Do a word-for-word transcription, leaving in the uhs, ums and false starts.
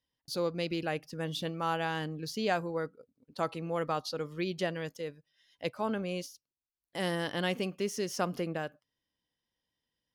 So maybe like to mention Mara and Lucia, who were talking more about sort of regenerative economies. Uh, and I think this is something that